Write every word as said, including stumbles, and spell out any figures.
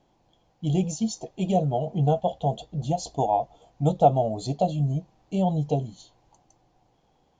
Il existe également une importante diaspora, notamment aux États-Unis et en Italie.